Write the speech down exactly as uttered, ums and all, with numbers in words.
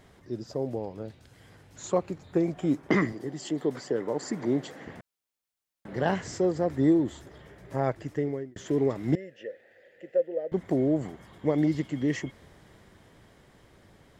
eles são bons, né? Só que tem que, eles tinham que observar o seguinte, graças a Deus, aqui tem uma emissora, uma mídia que está do lado do povo, uma mídia que deixa o